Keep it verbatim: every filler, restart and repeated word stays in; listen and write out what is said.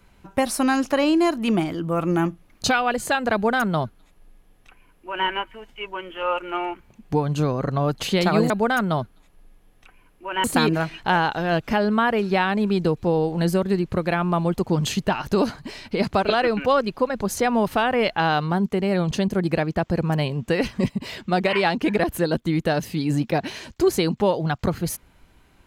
personal trainer di Melbourne. Ciao Alessandra, buon anno. Buon anno a tutti, buongiorno. Buongiorno, ci Ciao, aiuta, buon anno. Buonasera. Sì, a, a calmare gli animi dopo un esordio di programma molto concitato e a parlare un po' di come possiamo fare a mantenere un centro di gravità permanente, magari anche grazie all'attività fisica. Tu sei un po' una professionista